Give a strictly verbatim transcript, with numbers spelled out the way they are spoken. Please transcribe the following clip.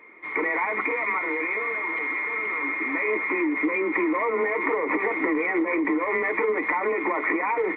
Creerás que a Margarito le ofrecieron veintidós metros, fíjate bien, veintidós metros de cable coaxial.